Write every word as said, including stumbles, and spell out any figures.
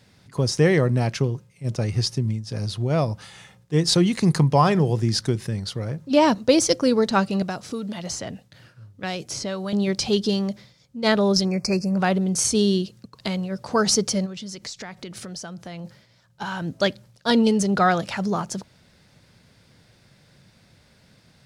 because they are natural antihistamines as well. They, so you can combine all these good things, right? Yeah, basically we're talking about food medicine, right? So when you're taking nettles and you're taking vitamin C and your quercetin, which is extracted from something, um, like onions and garlic have lots of